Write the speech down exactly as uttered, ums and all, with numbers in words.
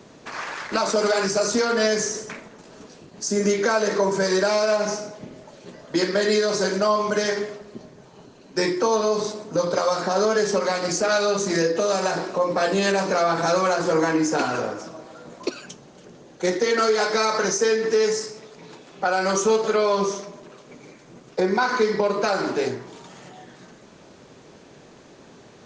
Las organizaciones sindicales confederadas, bienvenidos en nombre de todos los trabajadores organizados y de todas las compañeras trabajadoras organizadas. Que estén hoy acá presentes para nosotros es más que importante.